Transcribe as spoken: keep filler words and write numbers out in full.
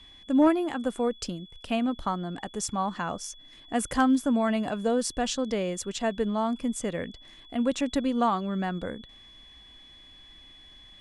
The morning of the fourteenth came upon them at the small house, as comes the morning of those special days which have been long considered, and which are to be long remembered.